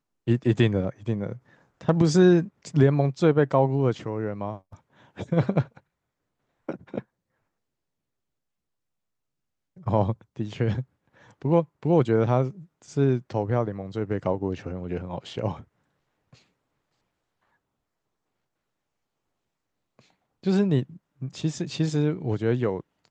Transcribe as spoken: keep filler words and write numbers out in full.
一一定的，一定的，他不是联盟最被高估的球员吗？哦，的确，不过不过我觉得他是投票联盟最被高估的球员，我觉得很好笑。就是你，你其实其实我觉得有